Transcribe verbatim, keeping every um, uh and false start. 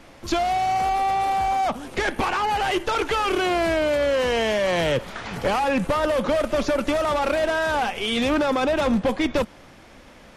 ¡Qué parada de Aitor Corre! Al palo corto sorteó la barrera y de una manera un poquito